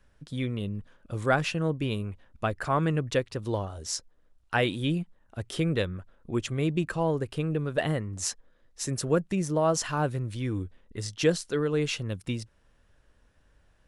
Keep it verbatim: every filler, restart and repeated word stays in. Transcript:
union of rational being by common objective laws, that is, a kingdom which may be called a kingdom of ends, since what these laws have in view is just the relation of these